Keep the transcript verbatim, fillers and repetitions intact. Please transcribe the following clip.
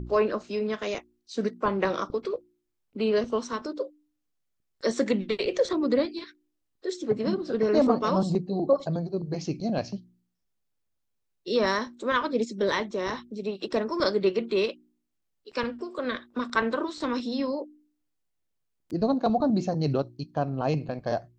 point of view-nya kayak sudut pandang aku tuh di level satu tuh segede itu samudranya. Terus tiba-tiba pas udah level emang, paus emang gitu, paus. Emang gitu basicnya nggak sih? Iya, cuman aku jadi sebel aja. Jadi ikanku nggak gede-gede. Ikanku kena makan terus sama hiu. Itu kan kamu kan bisa nyedot ikan lain kan, kayak